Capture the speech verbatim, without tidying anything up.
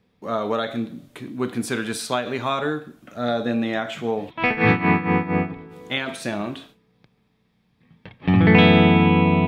uh, what I can would consider just slightly hotter uh, than the actual amp sound.